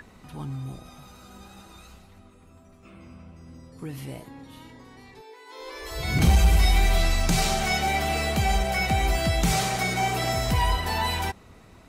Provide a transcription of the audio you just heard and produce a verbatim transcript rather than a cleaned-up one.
One more. Revenge.